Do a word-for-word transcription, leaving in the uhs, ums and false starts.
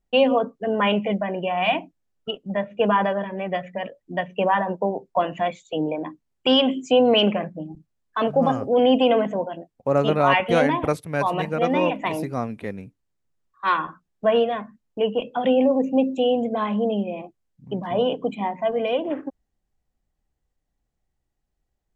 ये हो माइंडसेट बन गया है कि दस के बाद अगर हमने दस कर दस के बाद हमको कौन सा स्ट्रीम लेना, तीन स्ट्रीम मेन करती हैं, हमको बस हाँ, उन्हीं तीनों में से वो करना और है, अगर एक आर्ट आपका लेना है, इंटरेस्ट मैच नहीं कॉमर्स कर रहा लेना तो है या आप किसी साइंस। काम के नहीं। हाँ वही ना। लेकिन और ये लोग इसमें चेंज ला ही नहीं रहे हैं कि तो भाई कुछ ऐसा भी ले जिसमें